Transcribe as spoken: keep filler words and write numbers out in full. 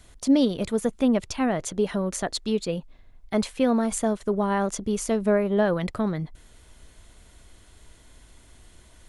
To me it was a thing of terror to behold such beauty, and feel myself the while to be so very low and common.